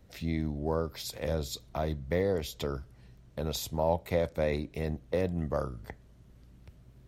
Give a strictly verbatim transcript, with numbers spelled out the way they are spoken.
few works as a barrister in a small cafe in Edinburgh.